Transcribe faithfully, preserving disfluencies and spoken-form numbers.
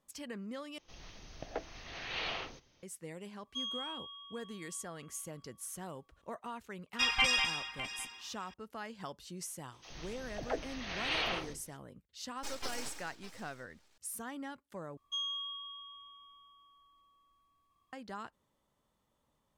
hit a million is there to help you grow. Whether you're selling scented soap or offering outdoor outfits, Shopify helps you sell. Wherever and whatever you're selling, Shopify's got you covered. Sign up for a dot